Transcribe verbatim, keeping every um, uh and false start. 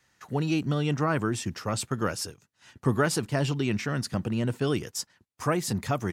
twenty-eight million drivers who trust Progressive. Progressive Casualty Insurance Company and Affiliates. Price and coverage